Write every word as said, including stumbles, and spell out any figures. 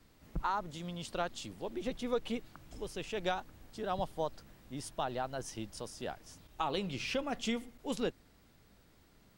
administrativo. O objetivo aqui é você chegar, tirar uma foto e espalhar nas redes sociais. Além de chamativo, os letreiros